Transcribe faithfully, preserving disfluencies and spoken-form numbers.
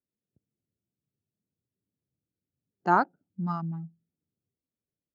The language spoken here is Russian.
Так, мама.